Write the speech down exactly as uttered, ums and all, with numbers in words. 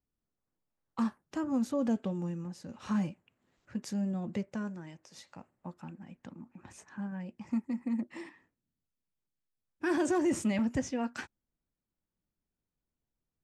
あ、多分そうだと思います。はい。普通のベタなやつしかわかんないと思います。はい。あ、そうですね。私はか